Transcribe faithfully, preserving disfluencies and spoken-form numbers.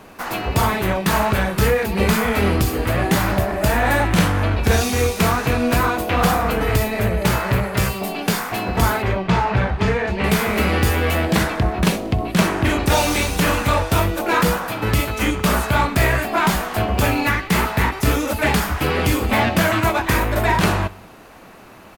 Why you wanna hit me? Yeah. Tell me 'cause you're not for it. Why you wanna hit me? You told me to go up the block, get you a strawberry pop. When I got back to the flat, you had the rubber at the back.